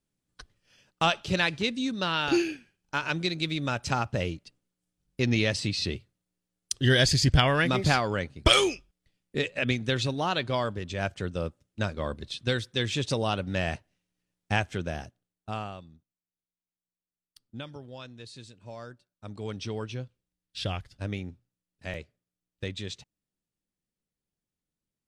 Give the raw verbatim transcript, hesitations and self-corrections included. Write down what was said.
Uh, can I give you my? I'm going to give you my top eight in the S E C. Your S E C power rankings? My power rankings. Boom. I mean, there's a lot of garbage after the not garbage. There's there's just a lot of meh after that. Um, number one, this isn't hard. I'm going Georgia. Shocked. I mean, hey, they just